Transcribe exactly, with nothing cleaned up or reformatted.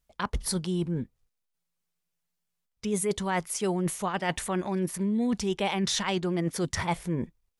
abzugeben. Die Situation fordert von uns, mutige Entscheidungen zu treffen.